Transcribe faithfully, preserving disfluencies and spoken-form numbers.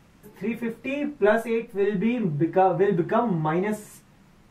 three fifty plus eight will be become will become minus